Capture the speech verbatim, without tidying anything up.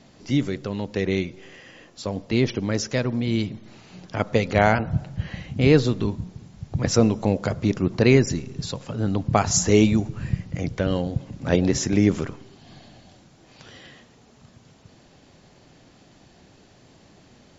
então não terei só um texto, mas quero me apegar em Êxodo, começando com o capítulo treze, só fazendo um passeio, então, aí nesse livro.